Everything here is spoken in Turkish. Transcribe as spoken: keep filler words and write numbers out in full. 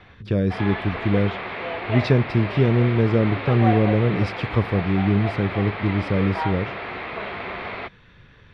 hikayesi ve türküler. Vicent Tilkia'nın Mezarlıktan Yuvarlanan Eski Kafa diye yirmi sayfalık bir risalesi var.